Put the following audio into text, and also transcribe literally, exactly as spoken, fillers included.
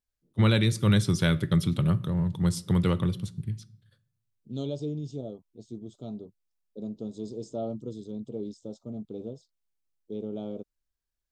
¿Cómo le harías con eso? O sea, te consulto, ¿no? ¿Cómo, cómo es, cómo te va con las pasantías? No las he iniciado, estoy buscando, pero entonces he estado en proceso de entrevistas con empresas, pero la verdad